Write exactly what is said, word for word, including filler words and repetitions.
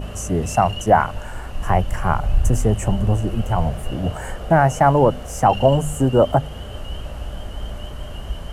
写上架、排卡，这些全部都是一条龙服务。那像如果小公司的呃。